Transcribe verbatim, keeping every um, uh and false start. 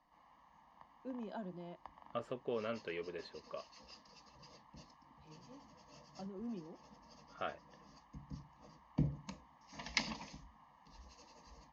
海あるね。あそこを何と呼ぶでしょうか。えー、あの海を？はい。